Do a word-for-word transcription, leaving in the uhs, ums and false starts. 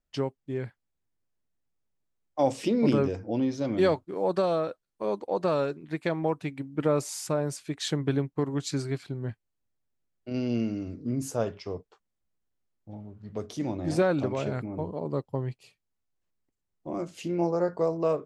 Job diye. O film O da miydi? Onu izlemedim. yok o da o, o da Rick and Morty gibi biraz science fiction bilim kurgu çizgi filmi. Hmm, Inside Job. O, bir bakayım ona ya. Güzeldi Tam şey bayağı. O, yapmadım. o da komik. Ama film olarak valla